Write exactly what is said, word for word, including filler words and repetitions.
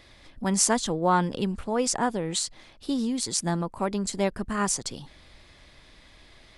When such a one employs others, he uses them according to their capacity.